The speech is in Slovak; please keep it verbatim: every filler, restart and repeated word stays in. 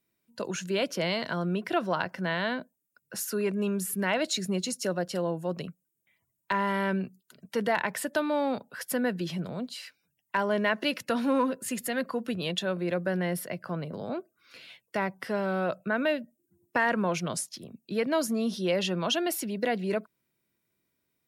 To už viete, ale mikrovlákna sú jedným z najväčších znečisťovateľov vody. A teda ak sa tomu chceme vyhnúť, ale napriek tomu si chceme kúpiť niečo vyrobené z ECONYLu, tak uh, máme pár možností. Jednou z nich je, že môžeme si vybrať výrobky